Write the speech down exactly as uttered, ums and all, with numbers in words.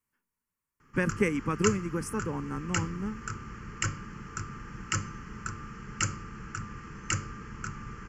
perché i padroni di questa donna non